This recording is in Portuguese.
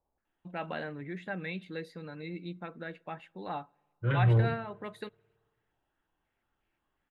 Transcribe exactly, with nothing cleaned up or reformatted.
trabalhando justamente lecionando em, em faculdade particular. Aham. Basta o profissional